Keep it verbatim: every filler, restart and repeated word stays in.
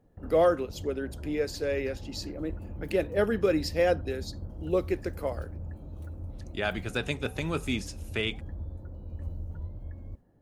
regardless whether it's P S A, S G C. I mean, again, everybody's had this. Look at the card. Yeah, because I think the thing with these fake